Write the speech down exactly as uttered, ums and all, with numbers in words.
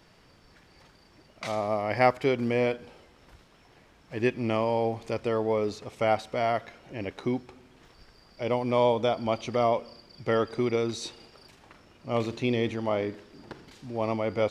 Uh, I have to admit, I didn't know that there was a fastback and a coupe. I don't know that much about Barracudas. When I was a teenager, my one of my best